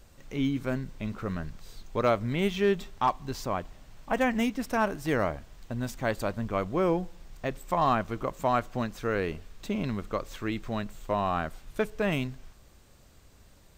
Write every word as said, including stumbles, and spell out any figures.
even increments. What I've measured up the side. I don't need to start at zero. In this case, I think I will. At five, we've got five point three. ten, we've got three point five. fifteen,